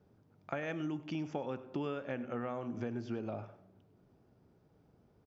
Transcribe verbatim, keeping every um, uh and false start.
I am looking for a tour and around Venezuela.